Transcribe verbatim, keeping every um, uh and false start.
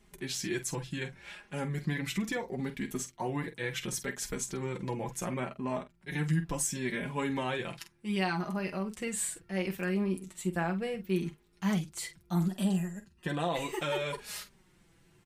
ist sie jetzt auch hier äh, mit mir im Studio und wir tun das allererste Specs Festival nochmal zusammen la Revue passieren. Hoi Maja. Ja, hoi Otis. Hey, ich freue mich, dass ich da bin bei Eight on Air. Genau. Äh,